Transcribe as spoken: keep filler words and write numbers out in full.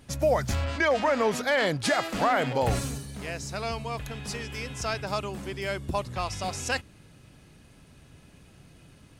Sports, Neil Reynolds and Jeff Reinebold. Yes, hello and welcome to the Inside the Huddle video podcast, our second